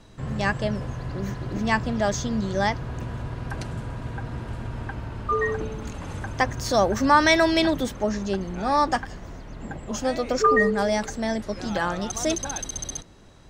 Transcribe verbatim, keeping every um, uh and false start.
v nějakém, v nějakém dalším díle. Tak co, už máme jenom minutu zpoždění, no tak už jsme to trošku dohnali, jak jsme jeli po té dálnici.